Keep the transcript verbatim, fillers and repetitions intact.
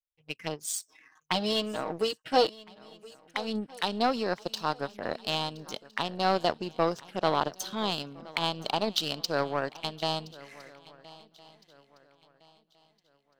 Because, I mean, we put I mean, I know you're a photographer, and I know that we both put a lot of time and energy into our work, and then